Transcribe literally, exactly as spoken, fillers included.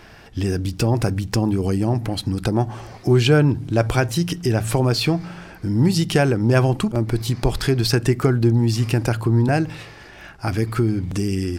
Les habitantes, habitants du Royan pensent notamment aux jeunes, la pratique et la formation musicale. Mais avant tout, un petit portrait de cette école de musique intercommunale avec euh, des